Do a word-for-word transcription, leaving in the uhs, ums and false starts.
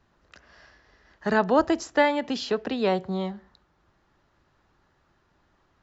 работать станет еще приятнее